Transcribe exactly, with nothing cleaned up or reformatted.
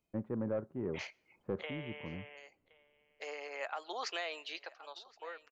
é melhor que eu. Você é físico, é, né? É, a luz, né, indica para o nosso corpo